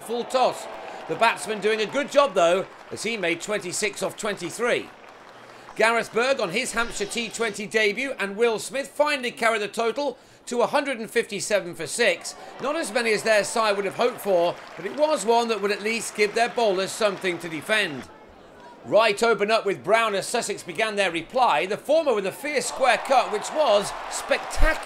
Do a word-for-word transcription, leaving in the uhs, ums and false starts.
Full toss. The batsman doing a good job though, as he made twenty-six off twenty-three. Gareth Berg on his Hampshire T twenty debut, and Will Smith finally carried the total to one hundred fifty-seven for six. Not as many as their side would have hoped for, but it was one that would at least give their bowlers something to defend. Right open up with Brown as Sussex began their reply, the former with a fierce square cut which was spectacular.